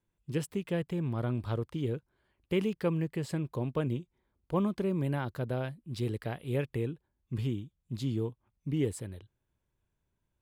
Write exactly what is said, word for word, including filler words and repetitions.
ᱡᱟᱹᱥᱛᱤᱠᱟᱭᱛᱮ ᱢᱟᱨᱟᱝ ᱵᱷᱟᱨᱚᱛᱤᱭᱟᱹ telecommunication company ᱯᱚᱱᱚᱛ ᱨᱮ ᱢᱮᱱᱟᱜ ᱟᱠᱟᱫᱟ, ᱡᱮᱞᱮᱠᱟ ᱮᱭᱟᱨᱴᱮᱞ, ᱵᱷᱤ, ᱡᱤᱭᱳ, ᱵᱤᱹᱮᱥᱹᱮᱱᱹᱮᱞ ᱾